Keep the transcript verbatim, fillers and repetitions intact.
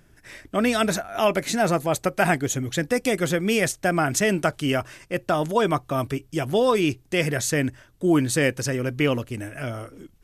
No niin, Anders Albeck, sinä saat vastata tähän kysymykseen. Tekeekö se mies tämän sen takia, että on voimakkaampi ja voi tehdä sen kuin se, että se ei ole biologinen ö,